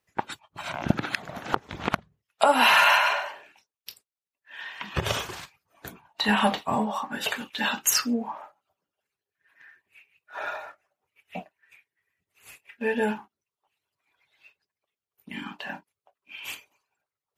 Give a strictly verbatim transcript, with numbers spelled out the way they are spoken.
Oh. Der hat auch, aber ich glaube, der hat zu. Blöde. Ja, der.